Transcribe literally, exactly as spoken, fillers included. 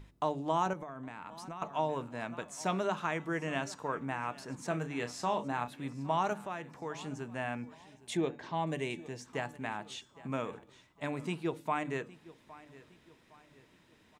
a lot of our maps, not all of them, but some of the hybrid and escort maps and some of the assault maps, we've modified portions of them to accommodate this deathmatch mode. And we think you'll find it